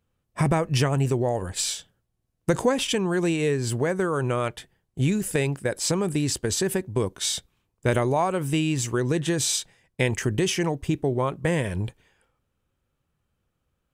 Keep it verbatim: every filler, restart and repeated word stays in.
How about Johnny the Walrus? The question really is whether or not you think that some of these specific books that a lot of these religious and traditional people want banned